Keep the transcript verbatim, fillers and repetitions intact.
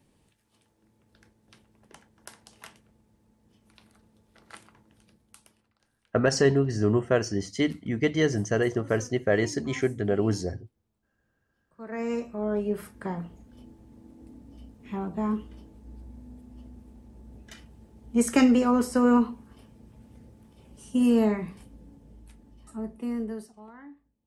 Amasay n ugezdu n ufares deg Stil yugi ad yazen tarrayt n ufares-nni Farisen i icudden ar wuzzal. Kure or yufka. Helga. This can be also here. How thin those are.